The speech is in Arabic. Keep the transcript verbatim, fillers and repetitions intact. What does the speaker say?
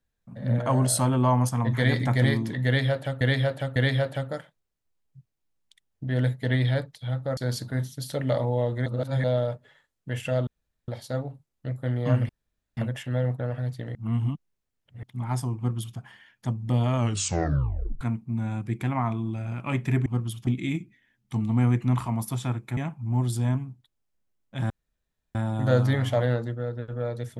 من اول السؤال اللي هو مثلا حاجه جري بتاعت جريت ال... جري هات هاكر جري هات هاكر جري هات هاكر بيقول لك جري هات هاكر سكيورتي تيستر. لا، هو جري هات هاكر بيشتغل لحسابه، ممكن يعمل حاجات شمال، ممكن يعمل حاجات يمين. مهم. على حسب البيربز بتاع. طب آه، كان آه، بيتكلم على الاي تريبل بيربز بتاع الايه ثمانمية واتنين خمستاشر كام مور ذان. ده دي مش علينا، دي بقى دي بقى دي